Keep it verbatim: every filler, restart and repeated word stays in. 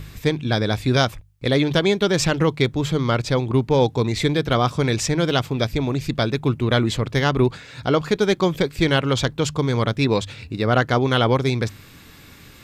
la de la ciudad. El Ayuntamiento de San Roque puso en marcha un grupo o comisión de trabajo en el seno de la Fundación Municipal de Cultura Luis Ortega Bru al objeto de confeccionar los actos conmemorativos y llevar a cabo una labor de investigación